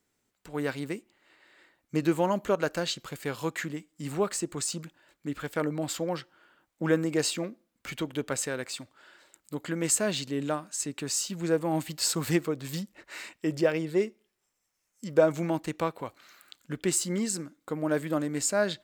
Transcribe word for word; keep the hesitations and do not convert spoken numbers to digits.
pour y arriver. Mais devant l'ampleur de la tâche, il préfère reculer. Il voit que c'est possible, mais il préfère le mensonge ou la négation plutôt que de passer à l'action. Donc le message, il est là. C'est que si vous avez envie de sauver votre vie et d'y arriver, eh ben, vous ne mentez pas, quoi. Le pessimisme, comme on l'a vu dans les messages,